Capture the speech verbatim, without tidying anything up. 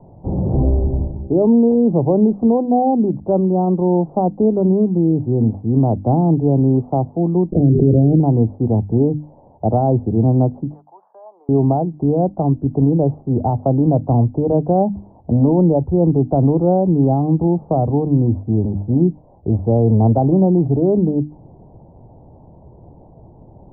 Eo amin'ny vaovaon'ny finoana miditra amin'ny andro fahatelo anio ny G M J Madandrian'ny fahafolo tanterahana any Sirabe. Raha iverenana antsika kosa ny omaly dia tamin'ny sy hafaliana tanteraka no niatrehan'ireo tanora ny andro faharoan'ny G M J izay nandaliana an'izy ireo ny